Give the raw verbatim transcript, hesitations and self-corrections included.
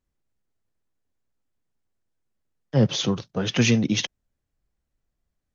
É absurdo, pá. Isto hoje em dia, isto